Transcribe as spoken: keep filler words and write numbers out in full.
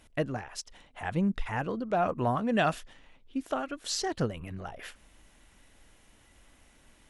At last, having paddled about long enough, he thought of settling in life.